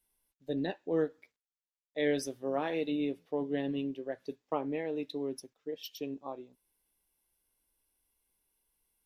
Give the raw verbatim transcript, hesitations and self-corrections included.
The network airs a variety of programming directed primarily towards a Christian audience.